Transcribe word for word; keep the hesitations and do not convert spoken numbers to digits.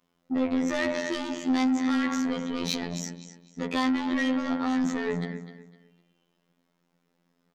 The desert fills men's hearts with visions, the camel driver answered.